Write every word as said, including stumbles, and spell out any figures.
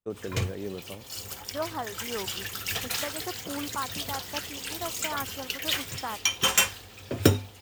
तो चलेगा ये बताओ। जो हल्दी होगी उसका जैसे पूल पार्टी टाइप का थीम नहीं रखते आजकल, मुझे उस टाइप